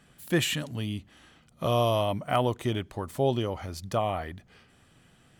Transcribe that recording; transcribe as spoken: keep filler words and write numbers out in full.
efficiently um, allocated portfolio has died.